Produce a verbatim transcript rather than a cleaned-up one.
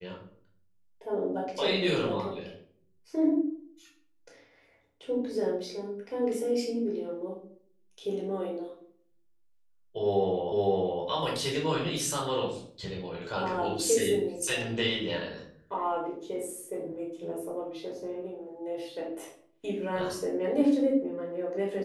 Ya. Tamam bakacağım Bayılıyorum abi. matematik. Çok güzelmiş lan. Kanka sen şeyi biliyor mu? Kelime oyunu. Oo, oo. Ama kelime oyunu İhsan Varol kelime oyunu kanka. Bu Abi senin, kesinlikle. senin değil yani. Abi kesinlikle sana bir şey söyleyeyim mi? Nefret. İğrenç Heh. dedim. Yani nefret etmiyorum hani yok nefret